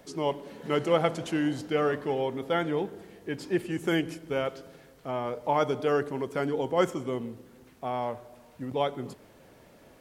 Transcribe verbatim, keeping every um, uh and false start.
It's not, you know, do I have to choose Derek or Nathaniel? It's if you think that uh, either Derek or Nathaniel or both of them are, you would like them to.